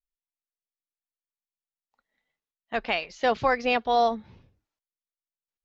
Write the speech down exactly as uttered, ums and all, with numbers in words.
Okay, so for example,